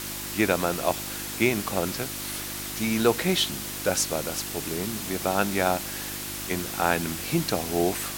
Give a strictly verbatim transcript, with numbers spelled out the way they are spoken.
jedermann auch gehen konnte. Die Location, das war das Problem. Wir waren ja in einem Hinterhof